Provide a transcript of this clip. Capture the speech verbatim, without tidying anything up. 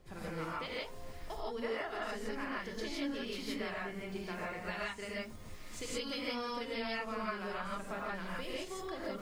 oppure la personaggio ci dice della identità terrestre. Seguitemi inoltre con la nostra pagina Facebook